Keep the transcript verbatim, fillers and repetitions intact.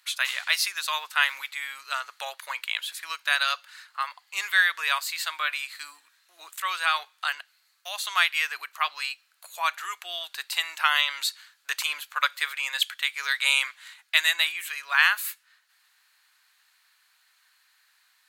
idea. I see this all the time. We do uh, the ballpoint game. So if you look that up, um, invariably I'll see somebody who throws out an awesome idea that would probably quadruple to ten times the team's productivity in this particular game, and then they usually laugh.